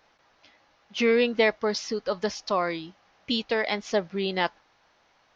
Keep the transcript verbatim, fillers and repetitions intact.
During their pursuit of the story, Peter and Sabrina